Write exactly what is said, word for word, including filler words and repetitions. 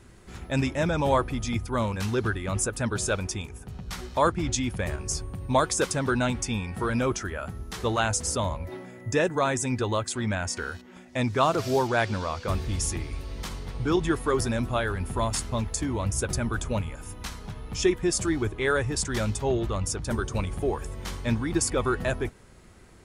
and the MMORPG Throne and Liberty on September seventeenth. R P G fans, mark September nineteenth for Inotria, The Last Song, Dead Rising Deluxe Remaster, and God of War Ragnarok on P C. Build your frozen empire in Frostpunk two on September twentieth. Shape history with Era History Untold on September twenty-fourth, and rediscover epic